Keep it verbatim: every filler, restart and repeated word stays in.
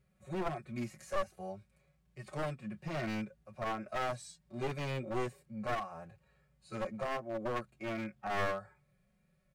If we want to be successful, it's going to depend upon us living with God, so that God will work in our